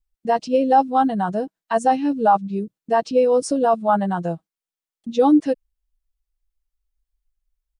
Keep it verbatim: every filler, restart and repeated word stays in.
that ye love one another, as I have loved you, that ye also love one another. John thirteen.